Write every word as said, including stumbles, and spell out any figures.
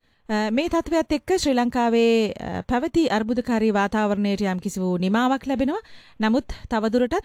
මේ තත්ත්වයට එක්ක ශ්‍රී ලංකාවේ පැවති අර්බුදකාරී වාතාවරණයට යම් කිසි වූ නිමාවක් ලැබෙනවා. නමුත් තවදුරටත්